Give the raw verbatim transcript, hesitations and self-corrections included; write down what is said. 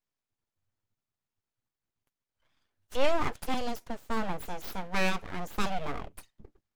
Few have Taylor's performances survive on celluloid.